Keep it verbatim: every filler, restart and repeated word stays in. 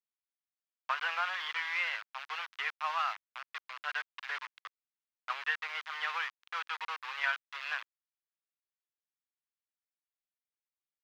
언젠가는 이를 위해 정부는 비핵화와 정치 군사적 신뢰 구축, 경제 등의 협력을 실효적으로 논의할 수 있는